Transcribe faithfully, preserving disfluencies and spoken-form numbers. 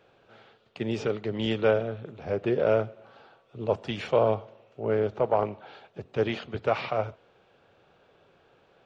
الكنيسة الجميلة الهادئة اللطيفة، وطبعا التاريخ بتاعها